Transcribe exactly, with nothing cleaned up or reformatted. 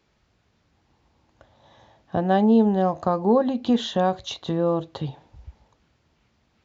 анонимные алкоголики шаг четвертый